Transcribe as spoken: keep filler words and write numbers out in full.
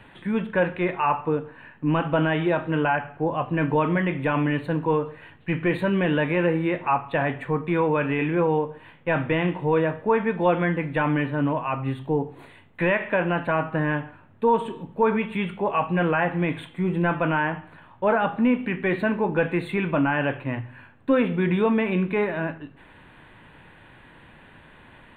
Excuse करके आप मत बनाइए अपने लाइफ को, अपने गवर्नमेंट एग्जामिनेशन को प्रिपरेशन में लगे रहिए। आप चाहे छोटी हो, वह रेलवे हो या बैंक हो या कोई भी गवर्नमेंट एग्जामिनेशन हो, आप जिसको क्रैक करना चाहते हैं तो कोई भी चीज़ को अपने लाइफ में एक्सक्यूज ना बनाएं और अपनी प्रिपरेशन को गतिशील बनाए रखें। तो इस वीडियो में इनके